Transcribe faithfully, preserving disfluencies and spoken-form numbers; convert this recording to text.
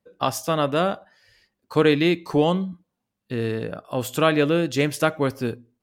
Astana'da Koreli Kwon, e, Avustralyalı James Duckworth'ı